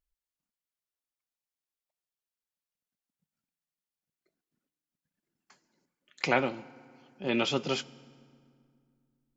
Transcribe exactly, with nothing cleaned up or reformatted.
Claro, eh, nosotros